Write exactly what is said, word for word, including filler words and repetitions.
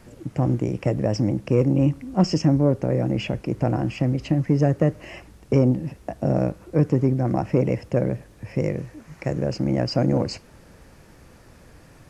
tandíj kedvezményt kérni. Azt hiszem volt olyan is, aki talán semmit sem fizetett. Én ötödikben már fél évtől fél kedvezménnyel, szóval nyolc